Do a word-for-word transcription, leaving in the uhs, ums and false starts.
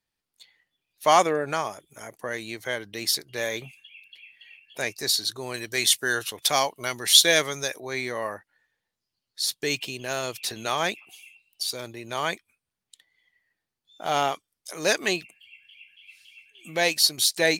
Father or not, I pray you've had a decent day. I think this is going to be spiritual talk number seven that we are speaking of tonight, Sunday night. Uh, let me make some statements